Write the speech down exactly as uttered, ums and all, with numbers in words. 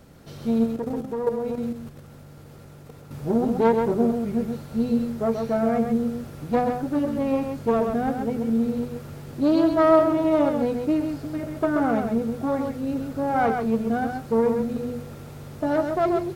qui тобой буде людські пошані, як ведеться на землі, і вареники в сметані в кожній хаті на столі. Та стоїть